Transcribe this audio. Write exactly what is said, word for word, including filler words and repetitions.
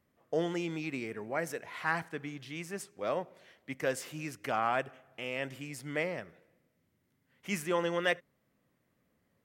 only mediator. Why does it have to be Jesus? Well, because he's God and he's man. He's the only one that